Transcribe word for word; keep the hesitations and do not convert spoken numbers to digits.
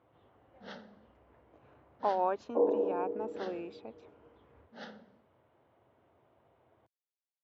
Очень приятно слышать.